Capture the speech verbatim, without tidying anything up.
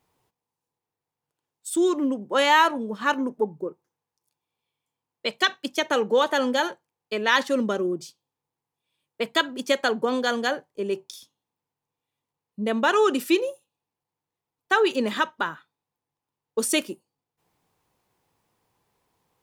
Suudu ndu ɓoyaru ngu harnu ɓoggol. Ɓe kaɓɓi cetal gotal ngal e laacol mbarodi. Ɓe kaɓɓi cetal gongal ngal e lekki. Nde mbarodi fini, tawi ina haɓɓa, o seki.